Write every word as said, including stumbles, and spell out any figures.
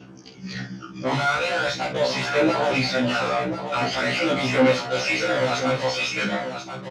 Una àrea ha estat el sistema o dissenyada, en ofereix una visió més precisa de l'estat del sistema.